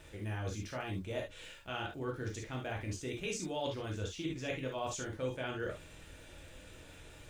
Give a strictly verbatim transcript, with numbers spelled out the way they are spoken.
now as you try and get uh, workers to come back and stay. Casey Wall joins us, Chief Executive Officer and co-founder